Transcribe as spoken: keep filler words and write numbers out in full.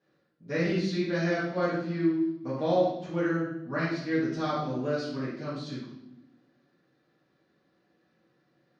They seem to have quite a few. Evolve Twitter ranks near the top of the list when it comes to